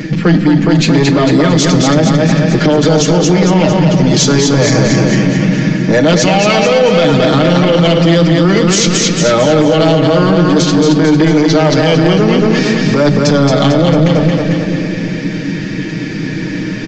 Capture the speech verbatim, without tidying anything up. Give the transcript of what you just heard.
pre pre preaching anybody else tonight, because that's what we are when you say that. And that's all I know about it. I don't know about the other groups, uh, only what I've heard, just a little bit of dealings I've had with them. But uh, I want to